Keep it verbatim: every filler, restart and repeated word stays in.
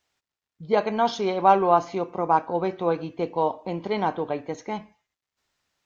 Diagnosi-ebaluazio probak hobeto egiteko entrenatu gaitezke.